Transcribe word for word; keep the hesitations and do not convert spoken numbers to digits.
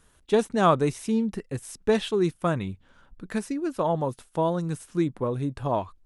Just now they seemed especially funny, because he was almost falling asleep while he talked.